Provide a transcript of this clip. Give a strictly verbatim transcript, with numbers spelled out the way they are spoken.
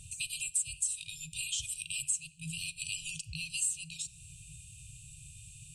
Eine Lizenz für europäische Vereinswettbewerbe erhielt Levis Finger.